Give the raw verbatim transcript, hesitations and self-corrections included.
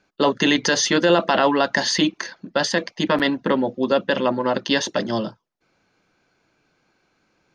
La utilització de la paraula cacic va ser activament promoguda per la monarquia espanyola.